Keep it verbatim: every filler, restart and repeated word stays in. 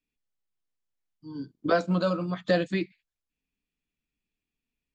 مم. بس مدرب محترفين.